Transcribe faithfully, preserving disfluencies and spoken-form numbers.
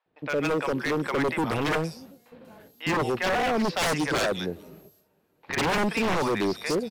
Internal complaint committee भंग है। ये हो क्या है अमित शाह जी के राज्य में? गृह मंत्री हो गए देश के,